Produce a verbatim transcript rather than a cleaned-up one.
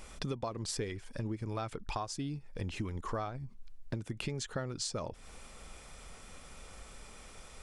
to the bottom safe, and we can laugh at Posse and hue and cry, and at the King's Crown itself.